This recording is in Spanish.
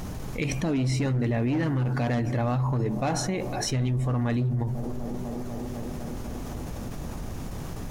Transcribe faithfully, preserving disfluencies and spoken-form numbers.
Esta visión de la vida marcará el trabajo de Pace hacia el informalismo.